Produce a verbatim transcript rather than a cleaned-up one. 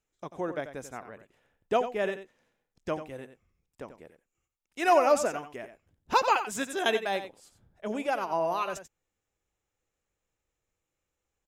a quarterback that's not ready. Don't get it. Don't get it. Don't get it. You know what else I don't get? How about the Cincinnati Bengals? And we got a lot of